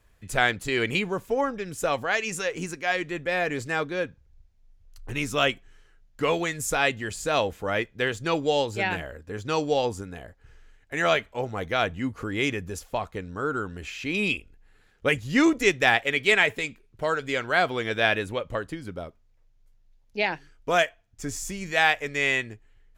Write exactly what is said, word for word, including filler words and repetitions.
time too, and he reformed himself, right? He's a he's a guy who did bad, who's now good, and he's like, go inside yourself, right? There's no walls yeah. in there. There's no walls in there, and you're like, oh my God, you created this fucking murder machine, like you did that. And again, I think part of the unraveling of that is what part two is about. Yeah, but to see that, and then